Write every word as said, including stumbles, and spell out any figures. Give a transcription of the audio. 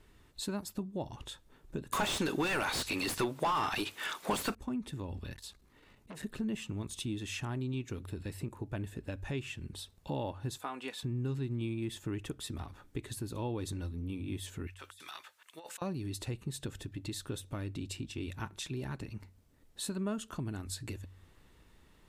So that's the what. But the question that we're asking is the why. What's the point of all this? If a clinician wants to use a shiny new drug that they think will benefit their patients, or has found yet another new use for rituximab, because there's always another new use for rituximab, what value is taking stuff to be discussed by a D T G actually adding? So the most common answer given